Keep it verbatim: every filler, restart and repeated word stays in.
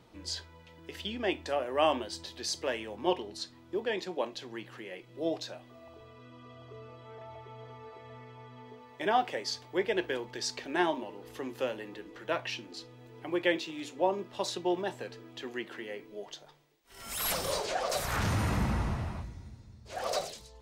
If you make dioramas to display your models, you're going to want to recreate water. In our case, we're going to build this canal model from Verlinden Productions, and we're going to use one possible method to recreate water.